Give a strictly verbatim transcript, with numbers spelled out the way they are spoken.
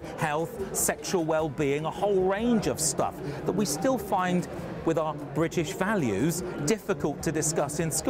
health, sexual well-being, a whole range of stuff that we still find with our British values difficult to discuss in school.